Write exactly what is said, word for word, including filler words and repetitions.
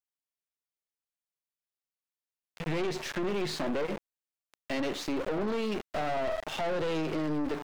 Today is Trinity Sunday, and it's the only uh, holiday in the